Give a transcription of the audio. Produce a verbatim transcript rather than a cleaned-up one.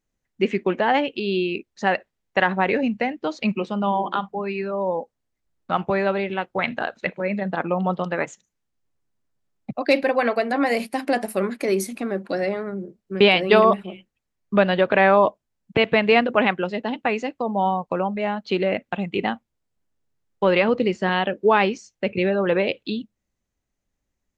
dificultades y, o sea, tras varios intentos, incluso no han podido, no han podido abrir la cuenta después de intentarlo un montón de veces. Ok, pero bueno, cuéntame de estas plataformas que dices que me pueden, me Bien, pueden ir yo, mejor. bueno, yo creo, dependiendo, por ejemplo, si estás en países como Colombia, Chile, Argentina, podrías utilizar Wise, se escribe W I